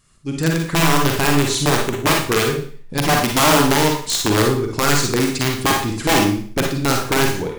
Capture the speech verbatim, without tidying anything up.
Lieutenant Colonel Nathaniel Smith of Woodbury entered the Yale Law School in the class of eighteen fifty-three, but did not graduate.